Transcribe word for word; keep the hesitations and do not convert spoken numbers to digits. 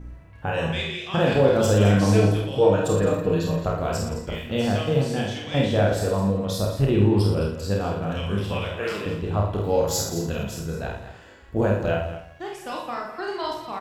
hänen, hänen poikansa ja nämä muut kuolleet sotilaat tulisivat takaisin, mutta eihän, eihän näin, näin käy. Siellä on muun muassa Teddy Roosevelt, sen aikainen Yhdysvaltain presidentti hattu kourassa kuuntelemassa tätä puhetta.